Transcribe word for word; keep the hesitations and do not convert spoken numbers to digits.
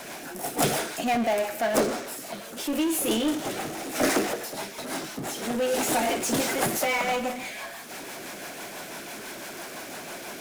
handbag from Q V C. Really excited to get this bag.